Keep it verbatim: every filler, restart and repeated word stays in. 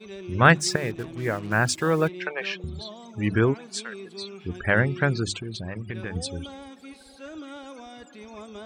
You might say that we are master electronicians, rebuilding circuits, repairing transistors and condensers.